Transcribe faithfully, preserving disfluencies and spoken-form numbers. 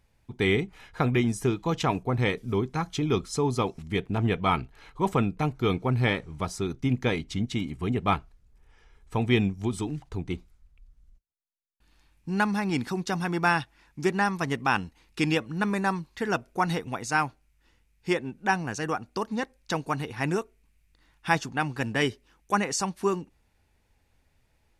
quốc tế, khẳng định sự coi trọng quan hệ đối tác chiến lược sâu rộng Việt Nam-Nhật Bản, góp phần tăng cường quan hệ và sự tin cậy chính trị với Nhật Bản. Phóng viên Vũ Dũng thông tin. Năm hai nghìn không trăm hai mươi ba, Việt Nam và Nhật Bản kỷ niệm năm mươi năm thiết lập quan hệ ngoại giao. Hiện đang là giai đoạn tốt nhất trong quan hệ hai nước. Hai chục năm gần đây, quan hệ song phương